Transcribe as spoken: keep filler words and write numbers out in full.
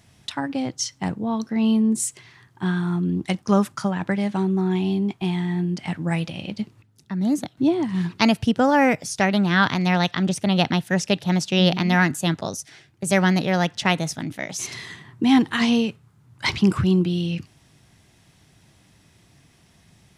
Target, at Walgreens, um, at Glove Collaborative online, and at Rite Aid. Amazing. Yeah. And if people are starting out and they're like, I'm just going to get my first good chemistry and there aren't samples, is there one that you're like, try this one first? Man, I, I mean, Queen Bee.